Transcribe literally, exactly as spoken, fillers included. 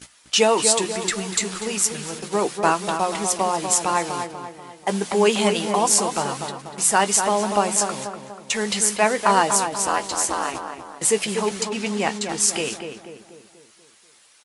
Joe stood between two policemen with a rope bound about his body spiraling, and the boy Henny, also bound, beside his fallen bicycle, turned his ferret eyes from side to side, as if he hoped even yet to escape.